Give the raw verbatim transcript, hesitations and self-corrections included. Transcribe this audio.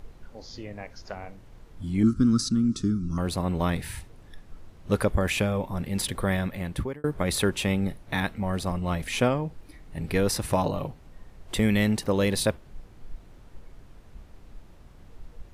We'll see you next time. You've been listening to Mars on Life. Look up our show on Instagram and Twitter by searching at Mars on Life Show and give us a follow. Tune in to the latest episode.